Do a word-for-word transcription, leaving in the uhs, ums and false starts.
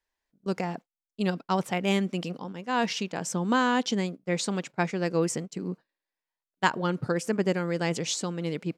look at, you know, outside in thinking, oh my gosh, she does so much. And then there's so much pressure that goes into that one person, but they don't realize there's so many other people